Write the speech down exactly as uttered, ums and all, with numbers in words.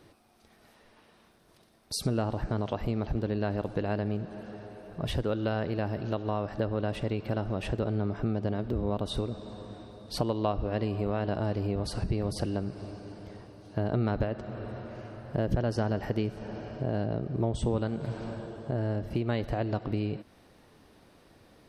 بسم الله الرحمن الرحيم. الحمد لله رب العالمين، وأشهد أن لا إله إلا الله وحده لا شريك له، وأشهد أن محمدًا عبده ورسوله صلى الله عليه وعلى آله وصحبه وسلم. أما بعد، فلا زال الحديث موصولا فيما يتعلق